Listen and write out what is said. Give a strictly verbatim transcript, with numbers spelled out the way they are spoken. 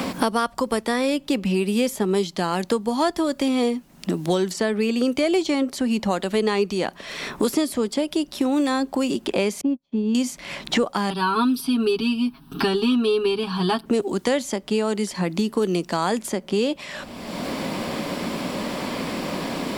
अब आपको पता है कि भेड़िए समझदार तो बहुत होते हैं. Wolves are really intelligent, so he thought of an idea. उसने सोचा कि क्यों ना कोई एक ऐसी चीज़ जो आराम से मेरे गले में, मेरे हलक में उतर सके और इस हड्डी को निकाल सके,